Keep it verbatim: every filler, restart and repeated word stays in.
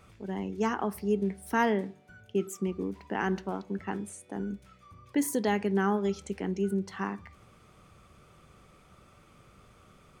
oder ja, auf jeden Fall geht's mir gut beantworten kannst, dann bist du da genau richtig an diesem Tag.